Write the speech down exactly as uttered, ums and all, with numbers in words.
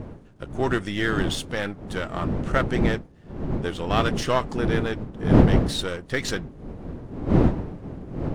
A quarter of the year is spent uh, on prepping it. There's a lot of chocolate in it. It makes uh, takes a